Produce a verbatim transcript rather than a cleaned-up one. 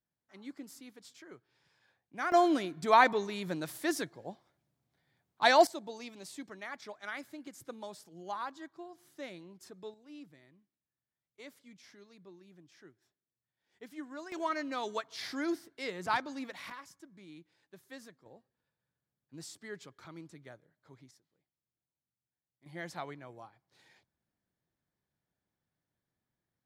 And you can see if it's true. Not only do I believe in the physical, I also believe in the supernatural, and I think it's the most logical thing to believe in if you truly believe in truth. If you really want to know what truth is, I believe it has to be the physical and the spiritual coming together cohesively. And here's how we know why.